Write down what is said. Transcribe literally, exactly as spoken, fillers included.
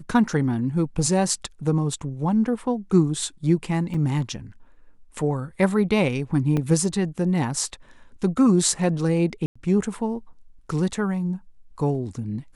countryman who possessed the most wonderful goose you can imagine, for every day when he visited the nest, the goose had laid a beautiful, glittering, golden